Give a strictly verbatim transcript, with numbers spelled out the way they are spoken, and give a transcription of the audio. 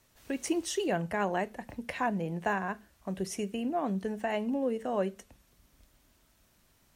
Rwyt ti'n trio'n galed ac yn canu'n dda, ond wyt ti ddim ond yn ddeng mlwydd oed.